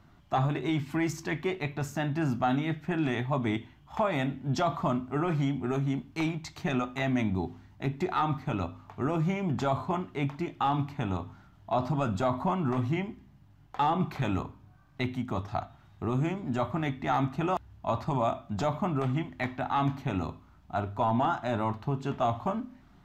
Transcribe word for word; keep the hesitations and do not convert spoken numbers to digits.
তাহলে এই ফ্রেজটাকে একটা সেন্টেন্স বানিয়ে ফেললে হবে when যখন রহিম রহিম ate খেলো a mango একটি আম খেলো রহিম যখন একটি আম খেলো অথবা যখন রহিম আম খেলো একই কথা রহিম যখন একটি আম খেলো অথবা যখন রহিম একটা আম খেলো আর কমা এর অর্থ হচ্ছে তখন